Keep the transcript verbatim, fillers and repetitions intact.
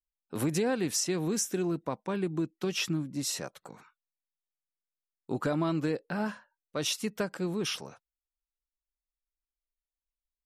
В идеале все выстрелы попали бы точно в десятку. У команды А почти так и вышло.